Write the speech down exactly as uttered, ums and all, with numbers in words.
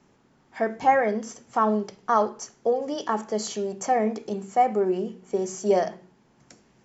her parents found out only after she returned in February this year